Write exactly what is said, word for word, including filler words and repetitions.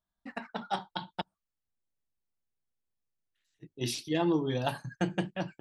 Eşkıya mı bu ya?